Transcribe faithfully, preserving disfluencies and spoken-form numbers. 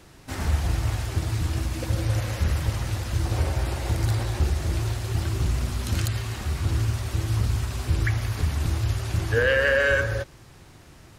Dead.